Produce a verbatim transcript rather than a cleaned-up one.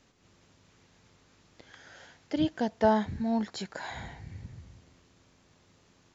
три кота мультик